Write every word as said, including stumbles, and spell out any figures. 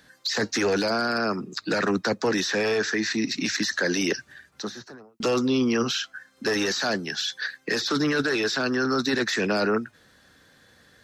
se activó la, la ruta por I C F y, y Fiscalía. Entonces tenemos dos niños de diez años. Estos niños de diez años nos direccionaron